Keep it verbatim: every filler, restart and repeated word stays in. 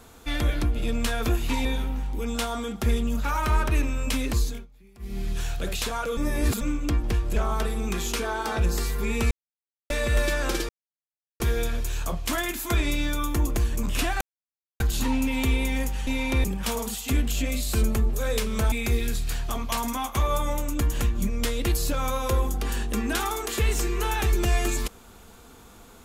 You're never here when I'm in pain. You hide and disappear like shadows darting the stratosphere. Yeah, yeah. I prayed for you and kept you near in hopes you chase away my fears. I'm on my own, you made it so, and now I'm chasing nightmares.